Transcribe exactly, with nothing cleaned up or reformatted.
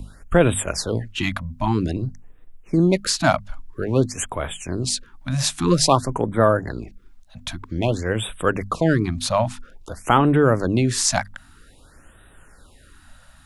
predecessor, Jacob Bauman, he mixed up religious questions with his philosophical jargon and took measures for declaring himself the founder of a new sect.